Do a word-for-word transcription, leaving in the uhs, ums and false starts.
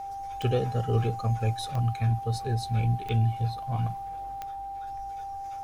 Today the rodeo complex on campus is named in his honor.